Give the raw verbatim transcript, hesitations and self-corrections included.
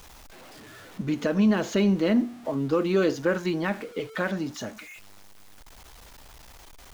Bitamina zein den ondorio ezberdinak ekar ditzake.